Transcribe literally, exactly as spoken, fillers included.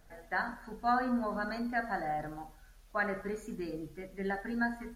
Fu poi nuovamente a Palermo, quale presidente della prima sezione.